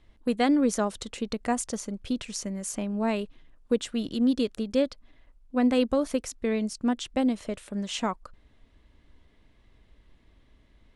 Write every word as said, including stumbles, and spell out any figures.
We then resolved to treat Augustus and Peterson the same way, which we immediately did, when they both experienced much benefit from the shock.